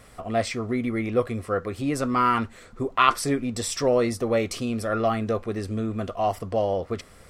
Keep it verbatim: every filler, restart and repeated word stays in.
unless you're really, really looking for it. But he is a man who absolutely destroys the way teams are lined up with his movement off the ball, which